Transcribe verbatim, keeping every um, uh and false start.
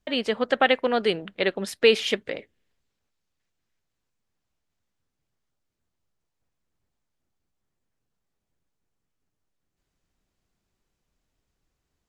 পারি যে হতে পারে কোনোদিন এরকম স্পেসশিপে?